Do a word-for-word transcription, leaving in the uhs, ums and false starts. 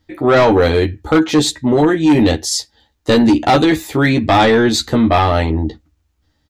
Railroad purchased more units than the other three buyers combined.